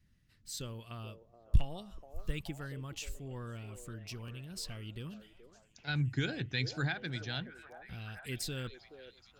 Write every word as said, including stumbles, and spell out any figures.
So, uh, Paul, thank you very much for uh, for joining us. How are you doing? I'm good. Thanks for having me, John. Uh, it's a